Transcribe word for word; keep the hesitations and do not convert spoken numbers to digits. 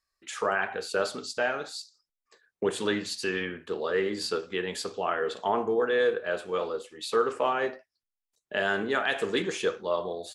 track assessment status, which leads to delays of getting suppliers onboarded as well as recertified. And, you know, at the leadership levels,